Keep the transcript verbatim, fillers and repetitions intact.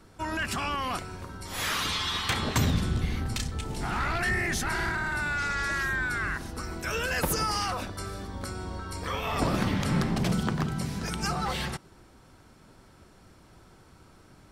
Little Lisa! Lisa!